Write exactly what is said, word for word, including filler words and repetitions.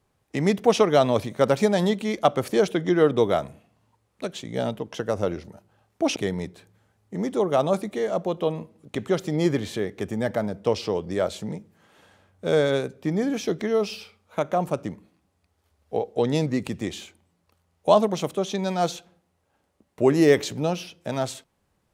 Η ΜΙΤ πώς οργανώθηκε? Καταρχήν ανήκει απευθείας στον κύριο Ερντογάν. Εντάξει, για να το ξεκαθαρίζουμε. Πώς και η ΜΙΤ? Η ΜΙΤ οργανώθηκε από τον... και ποιος την ίδρυσε και την έκανε τόσο διάσημη? Ε, την ίδρυσε ο κύριος Χακάμ Φατίμ, ο, ο νυν διοικητής. Ο άνθρωπος αυτός είναι ένας πολύ έξυπνος, ένας